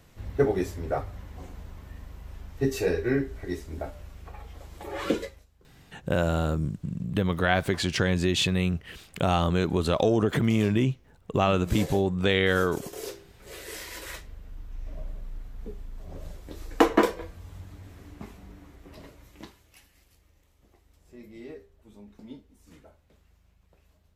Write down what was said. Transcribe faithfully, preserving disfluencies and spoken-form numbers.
해보겠습니다. 해체를 하겠습니다. Um, demographics are transitioning. Um, it was an older community. A lot of the people there. 세 개의 구성품이 있습니다.